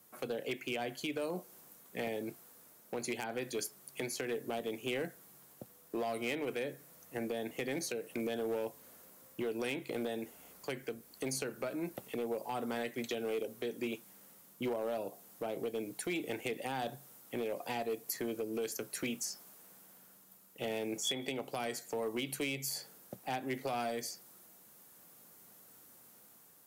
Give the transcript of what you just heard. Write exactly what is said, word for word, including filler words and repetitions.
for their A P I key though, and once you have it, just insert it right in here, log in with it, and then hit insert, and then it will your link, and then click the insert button, and it will automatically generate a bit dot l y U R L right within the tweet, and hit add, and it'll add it to the list of tweets. And same thing applies for retweets, at replies,